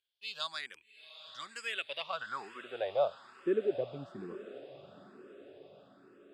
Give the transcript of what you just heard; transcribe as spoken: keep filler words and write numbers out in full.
రామాయణం రెండు వేల పదహారులో విడుదలైన తెలుగు డబ్బింగ్ సినిమా.